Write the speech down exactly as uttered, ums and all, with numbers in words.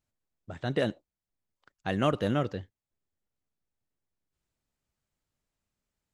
Bastante al, al norte, al norte.